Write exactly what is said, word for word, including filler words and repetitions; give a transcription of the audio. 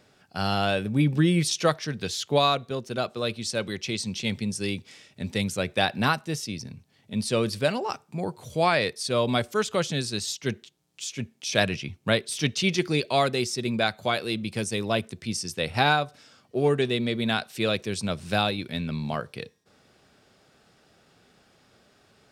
Uh, we restructured the squad, built it up, but like you said, we were chasing Champions League and things like that. Not this season. And so it's been a lot more quiet. So my first question is a st- st- strategy, right? Strategically, are they sitting back quietly because they like the pieces they have, or do they maybe not feel like there's enough value in the market?